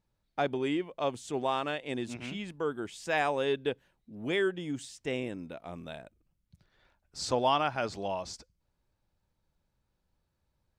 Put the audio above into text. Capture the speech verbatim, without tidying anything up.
I believe, of Solana and his mm-hmm. cheeseburger salad. Where do you stand on that? Solana has lost